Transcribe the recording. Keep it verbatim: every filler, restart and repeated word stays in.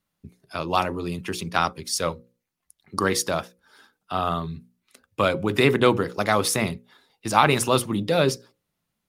a lot of really interesting topics. So great stuff. Um, but with David Dobrik, like I was saying, his audience loves what he does.